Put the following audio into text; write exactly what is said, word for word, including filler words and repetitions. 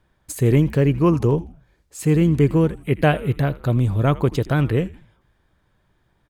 ᱥᱮᱨᱮᱧ ᱠᱟᱹᱨᱤᱜᱚᱞ ᱫᱚ ᱥᱮᱨᱮᱧ ᱵᱮᱜᱚᱨ ᱮᱴᱟᱜ ᱮᱴᱟᱜ ᱠᱟᱹᱢᱤ ᱦᱚᱨᱟ ᱠᱚ ᱪᱮᱛᱟᱱ ᱨᱮ